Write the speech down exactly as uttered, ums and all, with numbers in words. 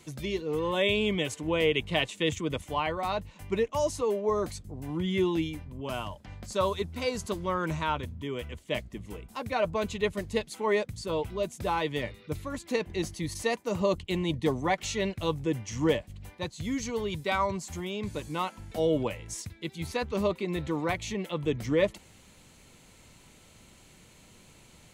is the lamest way to catch fish with a fly rod, but it also works really well. So it pays to learn how to do it effectively. I've got a bunch of different tips for you, so let's dive in. The first tip is to set the hook in the direction of the drift. That's usually downstream, but not always. If you set the hook in the direction of the drift,